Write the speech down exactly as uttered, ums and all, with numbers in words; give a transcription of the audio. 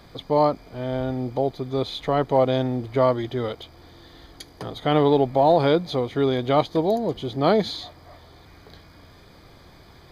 spot and bolted this tripod end jobby to it. Now it's kind of a little ball head, so it's really adjustable, which is nice.